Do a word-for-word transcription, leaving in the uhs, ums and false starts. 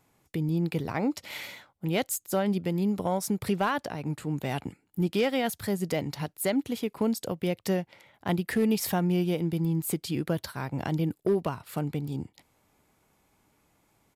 Benin gelangt. Und jetzt sollen die Benin-Bronzen Privateigentum werden. Nigerias Präsident hat sämtliche Kunstobjekte an die Königsfamilie in Benin City übertragen, an den Oba von Benin.